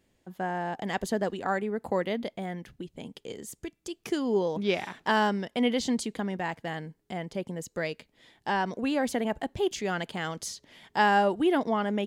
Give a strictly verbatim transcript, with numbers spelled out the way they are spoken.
of uh, an episode that we already recorded and we think is pretty cool. Yeah. Um, in addition to coming back then and taking this break, um, we are setting up a Patreon account. Uh, we don't want to make